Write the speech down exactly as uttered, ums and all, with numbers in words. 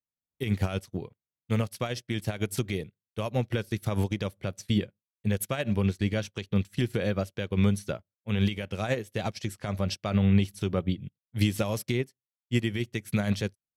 In Karlsruhe. Nur noch zwei Spieltage zu gehen. Dortmund plötzlich Favorit auf Platz vier. In der zweiten Bundesliga spricht nun viel für Elversberg und Münster. Und in Liga drei ist der Abstiegskampf an Spannungen nicht zu überbieten. Wie es ausgeht? Hier die wichtigsten Einschätzungen